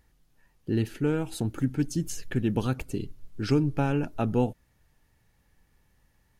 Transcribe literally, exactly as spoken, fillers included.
Les fleurs sont plus petites que les bractées, jaune pâle à bords.